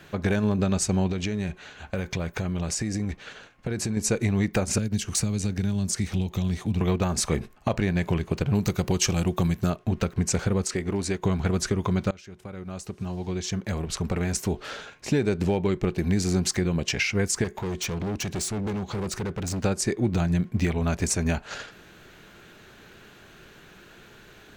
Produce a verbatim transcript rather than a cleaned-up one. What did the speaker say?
Grenlanda na samoodređenje, rekla je Kamila Sizing, predsjednica Inuita Zajedničkog saveza grenlandskih lokalnih udruga u Danskoj. A prije nekoliko trenutaka počela je rukometna utakmica Hrvatske i Gruzije kojom hrvatski rukometaši otvaraju nastup na ovogodišnjem europskom prvenstvu. Slijede dvoboj protiv Nizozemske i domaće Švedske koji će odlučiti sudbinu hrvatske reprezentacije u daljnjem dijelu natjecanja.